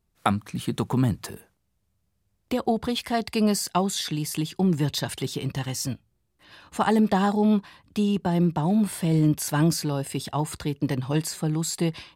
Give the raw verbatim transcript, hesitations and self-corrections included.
amtliche Dokumente. Der Obrigkeit ging es ausschließlich um wirtschaftliche Interessen. Vor allem darum, die beim Baumfällen zwangsläufig auftretenden Holzverluste